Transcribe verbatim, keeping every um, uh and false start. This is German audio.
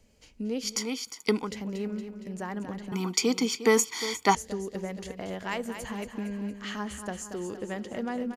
nicht, nicht im Unternehmen, in seinem Unternehmen tätig bist, dass du eventuell Reisezeiten hast, dass du eventuell mal